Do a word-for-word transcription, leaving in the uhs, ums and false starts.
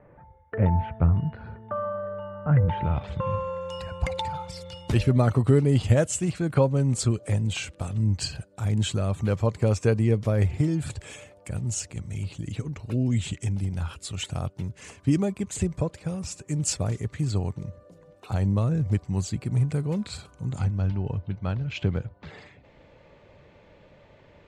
Entspannt einschlafen. Der Podcast. Ich bin Marco König. Herzlich willkommen zu Entspannt einschlafen. Der Podcast, der dir dabei hilft, ganz gemächlich und ruhig in die Nacht zu starten. Wie immer gibt's den Podcast in zwei Episoden. Einmal mit Musik im Hintergrund und einmal nur mit meiner Stimme.